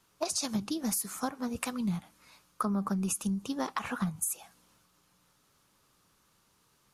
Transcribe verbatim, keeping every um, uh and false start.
Es llamativa su forma de caminar, como con distintiva arrogancia.